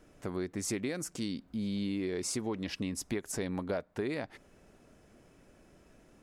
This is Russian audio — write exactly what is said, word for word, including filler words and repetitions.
Это Зеленский и сегодняшняя инспекция МАГАТЭ